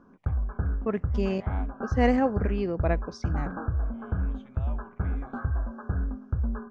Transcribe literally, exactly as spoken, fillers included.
Porque, o sea, eres aburrido para cocinar.